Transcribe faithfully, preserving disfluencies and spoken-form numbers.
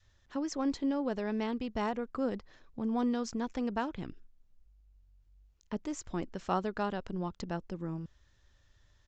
How is one to know whether a man be bad or good when one knows nothing about him?" At this point the father got up and walked about the room.